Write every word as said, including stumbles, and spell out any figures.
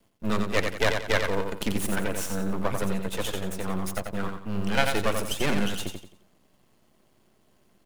no, jak, jak, jako kibic Nuggets no, bardzo mnie to cieszy, więc ja mam ostatnio mm, raczej bardzo przyjemne życie.